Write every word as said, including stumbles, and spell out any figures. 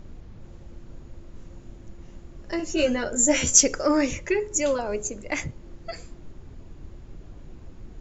афина зайчик ой как дела у тебя